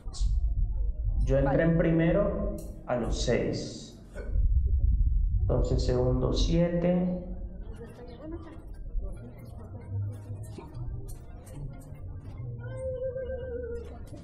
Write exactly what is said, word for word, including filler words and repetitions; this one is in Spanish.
Yo entré vale. en primero a los seis. Entonces, segundo siete.